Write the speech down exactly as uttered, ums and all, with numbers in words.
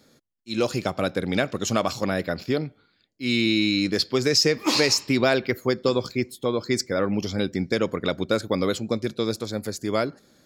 y lógica para terminar, porque es una bajona de canción. Y después de ese festival que fue todo hits, todo hits, quedaron muchos en el tintero, porque la putada es que cuando ves un concierto de estos en festival,